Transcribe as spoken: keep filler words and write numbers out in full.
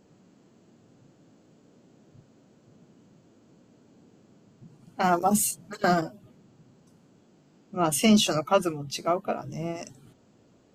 あ、まあ、すうん。まあ、選手の数も違うからね。